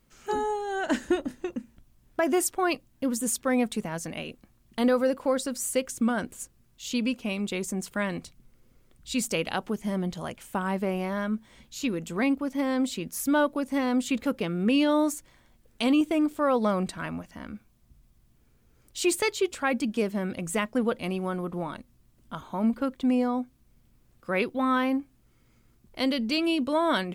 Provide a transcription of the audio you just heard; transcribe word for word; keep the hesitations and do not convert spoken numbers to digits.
By this point, it was the spring of two thousand eight, and over the course of six months, she became Jason's friend. She stayed up with him until like five a.m. She would drink with him, she'd smoke with him, she'd cook him meals, anything for alone time with him. She said she tried to give him exactly what anyone would want: a home-cooked meal, great wine, and a dingy blonde